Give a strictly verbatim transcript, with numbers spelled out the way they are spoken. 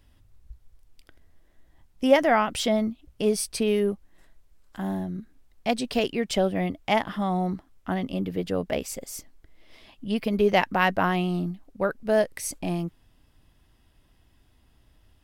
The other option is to um, educate your children at home on an individual basis. You can do that by buying workbooks and